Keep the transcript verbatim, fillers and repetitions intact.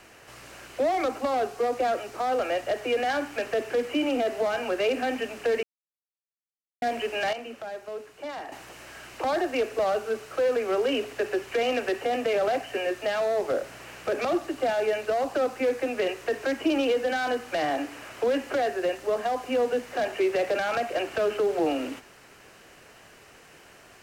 Warm applause broke out in Parliament at the announcement that Pertini had won with eight hundred thirty, eight hundred ninety-five votes cast. Part of the applause was clearly relief that the strain of the ten-day election is now over. But most Italians also appear convinced that Pertini is an honest man who, as president, will help heal this country's economic and social wounds.